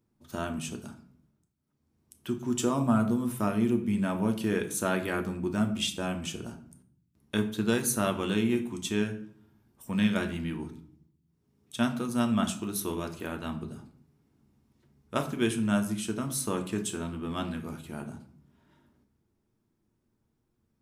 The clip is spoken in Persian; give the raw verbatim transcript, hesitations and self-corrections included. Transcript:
تر می شدن. تو کوچه ها مردم فقیر و بینوا که سرگردون بودن بیشتر می شدن. ابتدای سربالای یک کوچه خونه قدیمی بود. چند تا زن مشغول صحبت کردن بودن. وقتی بهشون نزدیک شدم ساکت شدن و به من نگاه کردن.